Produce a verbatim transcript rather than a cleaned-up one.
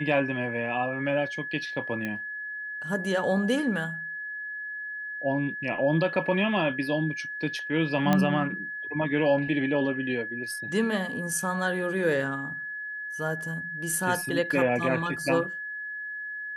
geldim eve. A V M'ler çok geç kapanıyor. Hadi ya, on değil mi? On ya onda kapanıyor ama biz on buçukta çıkıyoruz. Hı Zaman hı. zaman duruma göre on bir bile olabiliyor bilirsin. Değil mi? İnsanlar yoruyor ya. Zaten bir saat bile Kesinlikle ya katlanmak gerçekten zor.